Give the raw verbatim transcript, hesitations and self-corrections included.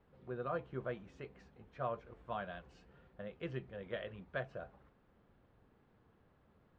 with an I Q of eighty-six in charge of finance, and it isn't going to get any better.